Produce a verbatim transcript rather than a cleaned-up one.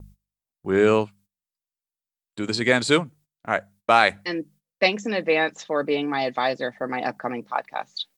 we'll do this again soon. All right. Bye. And thanks in advance for being my advisor for my upcoming podcast.